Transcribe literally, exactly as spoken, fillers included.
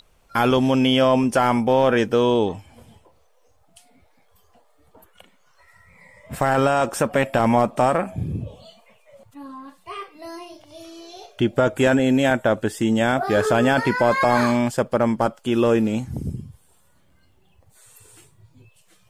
aluminium campur itu. Velg sepeda motor. Di bagian ini ada besinya, biasanya dipotong seperempat kilo ini.